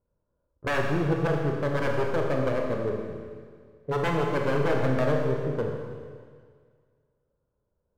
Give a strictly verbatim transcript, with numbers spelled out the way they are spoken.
ପ୍ରାୟ ଦୁଇ ହଜାର କୀର୍ତ୍ତନର ବେତ ସଂଗ୍ରହ କରିଅଛି ଏବଂ ଏକ ଜୈବ ଭଣ୍ଡାର ସୃଷ୍ଟି କରିଛି।